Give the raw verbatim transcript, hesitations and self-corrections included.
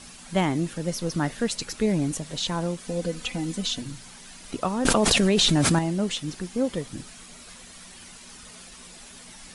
Then, for this was my first experience of the shadow-folded transition, the odd alteration of my emotions bewildered me.